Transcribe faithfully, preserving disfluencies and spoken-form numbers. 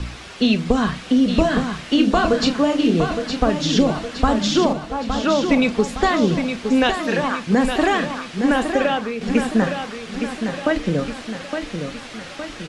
Иба, иба, и бабочек ловили, поджог, поджог, желтыми кустами, насра, насра, насра, весна, весна, фольклор, фольклор.